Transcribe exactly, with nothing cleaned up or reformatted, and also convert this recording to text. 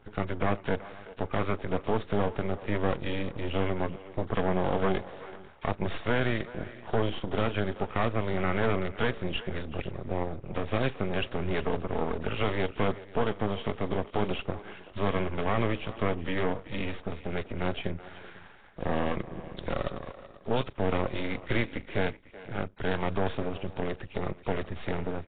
kandidate pokazati da postoji alternativa i, i želimo upravo na ovoj atmosferi koju su građani pokazali na nedavnim predsjedničkim izborima, da, da zaista nešto nije dobro u ovoj državi, jer to je, pored toga što je to bila podrška Zorana Milanovića, to je bio i iskaz na neki način uh, uh, otpora i kritike uh, prema dosadašnjoj politici Andreja